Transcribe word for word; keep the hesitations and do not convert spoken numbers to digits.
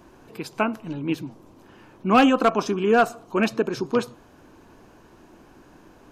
que están en el mismo. No hay otra posibilidad con este presupuesto.